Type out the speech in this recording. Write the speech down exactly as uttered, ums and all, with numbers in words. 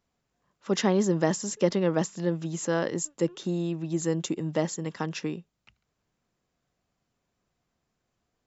for Chinese investors getting a resident visa is the key reason to invest in the country